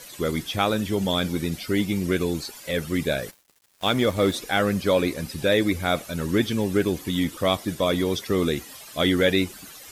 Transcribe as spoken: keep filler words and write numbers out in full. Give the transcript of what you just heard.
where we challenge your mind with intriguing riddles every day. I'm your host, Aaron Jolly, and today we have an original riddle for you crafted by yours truly. Are you ready?